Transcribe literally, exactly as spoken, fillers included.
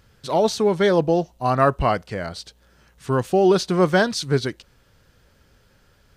is also available on our podcast. For a full list of events, visit